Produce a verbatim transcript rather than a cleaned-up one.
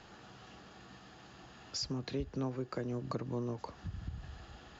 смотреть новый конек горбунок